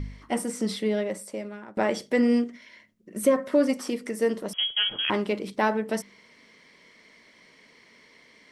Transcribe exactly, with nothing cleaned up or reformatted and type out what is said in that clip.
Es ist ein schwieriges Thema, aber ich bin sehr positiv gesinnt, was angeht. Ich glaube, was